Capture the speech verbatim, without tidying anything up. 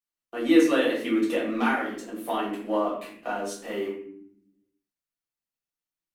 Uh, years later, he would get married and find work as a